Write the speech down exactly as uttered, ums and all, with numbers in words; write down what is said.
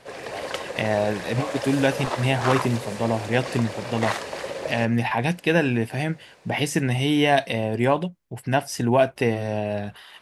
آآ ممكن تقول دلوقتي إن هي هوايتي المفضلة، رياضتي المفضلة، آآ من الحاجات كده اللي فاهم، باحس إن هي آآ رياضة وفي نفس الوقت آآ